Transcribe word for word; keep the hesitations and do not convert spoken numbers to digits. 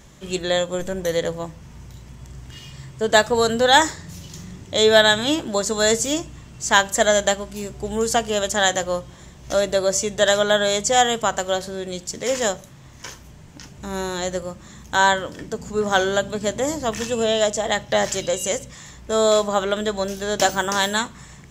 গ্রিলের উপরে তখন বেঁধে রাখবো। তো দেখো বন্ধুরা, এইবার আমি বসে পড়েছি শাক ছাড়াতে। দেখো কি কুমড়ো শাক কীভাবে ছাড়ায়, দেখো ওই দেখো সিদ্ধারাগুলো রয়েছে আর ওই পাতাগুলো শুধু নিচ্ছে, দেখেছ? হ্যাঁ এই দেখো, আর তো খুবই ভালো লাগবে খেতে। সব কিছু হয়ে গেছে আর একটা আছে, এটাই শেষ। তো ভাবলাম যে বন্ধুদের তো দেখানো হয় না,